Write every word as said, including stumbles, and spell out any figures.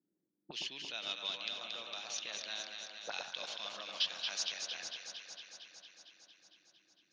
اصول و مبانی آن را بحث کردند و اهداف آن را مشخص کردند.